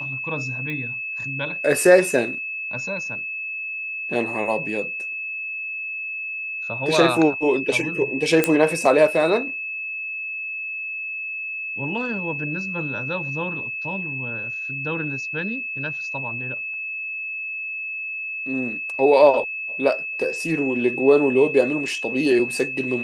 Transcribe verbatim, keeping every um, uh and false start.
الكرة الذهبية، خد بالك. اساسا. اساسا. يا نهار ابيض. انت فهو شايفه انت شايفه حوله. انت شايفه ينافس عليها فعلا؟ والله هو بالنسبة للأداء في دوري الأبطال وفي الدوري الإسباني ينافس طبعا، ليه لأ. امم هو اه لا، تأثيره والاجوان واللي هو بيعمله مش طبيعي، وبيسجل من